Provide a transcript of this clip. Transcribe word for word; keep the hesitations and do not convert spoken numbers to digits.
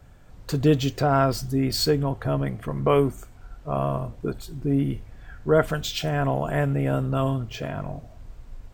to digitize the signal coming from both uh, the, the reference channel and the unknown channel.